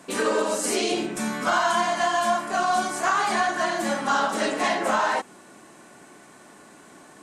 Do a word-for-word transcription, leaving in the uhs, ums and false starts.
You'll see my love goes higher than the mountain can rise.